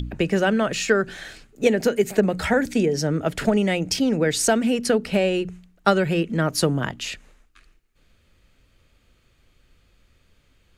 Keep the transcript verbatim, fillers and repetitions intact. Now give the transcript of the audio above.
because I'm not sure, you know, it's, it's the McCarthyism of twenty nineteen where some hate's okay, other hate not so much.